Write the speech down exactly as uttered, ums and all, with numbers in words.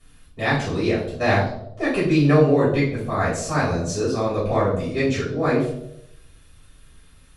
Naturally, after that, there can be no more dignified silences on the part of the injured wife,